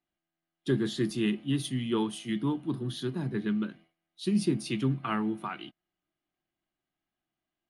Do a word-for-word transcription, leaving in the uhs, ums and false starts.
这个世界也许有许多不同时代的人们，深陷其中而无法离。